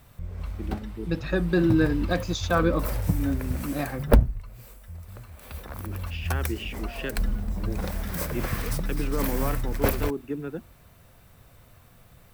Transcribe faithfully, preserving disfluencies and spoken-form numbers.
بتحب الاكل الشعبي اكتر من, من اي حاجه؟ الشعبي والشعبي ما بتحبش بقى موضوع عارف موضوع زود جبنه ده